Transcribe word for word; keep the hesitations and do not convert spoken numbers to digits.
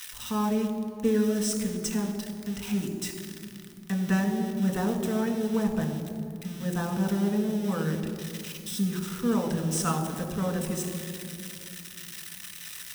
haughty, fearless contempt and hate, and then, without drawing a weapon, and without uttering a word, he hurled himself at the throat of his